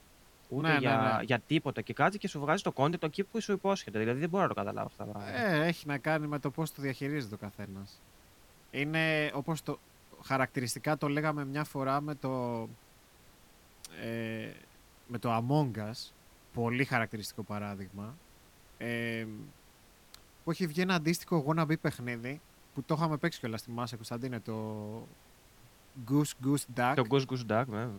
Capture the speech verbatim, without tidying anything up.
Ούτε ναι, για, ναι, ναι. για τίποτα. Και κάτσε και σου βγάζει το content εκεί που σου υπόσχεται. Δηλαδή δεν μπορώ να το καταλάβω αυτά τα πράγματα. Ε, έχει να κάνει με το πώς το διαχειρίζεται ο καθένας. Είναι όπως το χαρακτηριστικά το λέγαμε μια φορά με το, ε, με το Among Us. Πολύ χαρακτηριστικό παράδειγμα. Ε, που έχει βγει ένα αντίστοιχο wannabe παιχνίδι που το είχαμε παίξει κιόλας στη Μάσα, Κωνσταντίνε, το Goose Goose Duck. Το Goose Goose Duck, βέβαια.